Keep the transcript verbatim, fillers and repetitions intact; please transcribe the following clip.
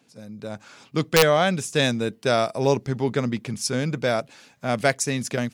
And uh, look, Bear, I understand that uh, a lot of people are going to be concerned about uh, vaccines going